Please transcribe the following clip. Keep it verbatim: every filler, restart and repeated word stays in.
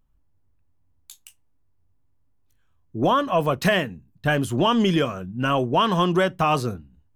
one over ten times one million na one hundred thousand.